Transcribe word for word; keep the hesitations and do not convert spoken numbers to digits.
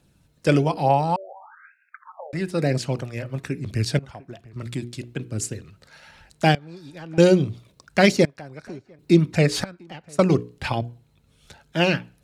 จะรู้ว่า อ๋อ ที่แสดงโชว์ตรงเนี้ยมันคือ impression top แหละ มันคือคิดเป็นเปอร์เซ็นต์ แต่มีอีกอันหนึ่งใกล้เคียงกันก็คือ impression absolute top อา